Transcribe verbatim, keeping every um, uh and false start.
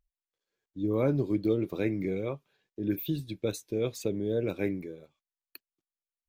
Johann Rudolf Renger est le fils du pasteur Samuel Renger.